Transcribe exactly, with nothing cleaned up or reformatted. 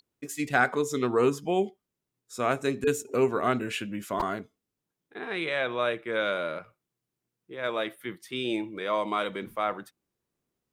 sixty tackles in the Rose Bowl. So I think this over-under should be fine. Eh, yeah, like uh, yeah, like fifteen. They all might have been five or ten.